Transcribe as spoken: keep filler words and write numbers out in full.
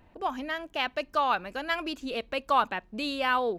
ก็บอกให้นั่งแก๊ปไปก่อนมันก็นั่ง บี ที เอส ไปก่อนแบบเดียว